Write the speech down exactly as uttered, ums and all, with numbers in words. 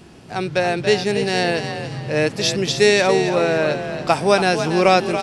ام بيجن تشمشتي او قحوانا زهورات